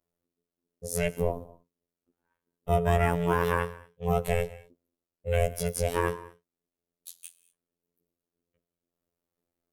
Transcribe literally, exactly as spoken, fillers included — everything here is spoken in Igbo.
zipụ obere nwa ha nwoke n'etiti ha.